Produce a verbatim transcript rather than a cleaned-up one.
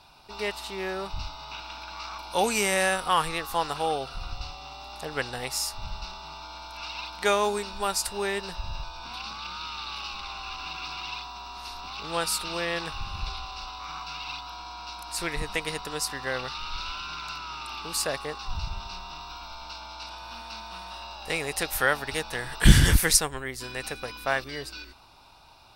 Get you. Oh yeah. Oh, he didn't fall in the hole. That'd been nice. Go, we must win. We must win. Sweet, I think I hit the mystery driver. Who's second? Dang, they took forever to get there. For some reason, they took like five years.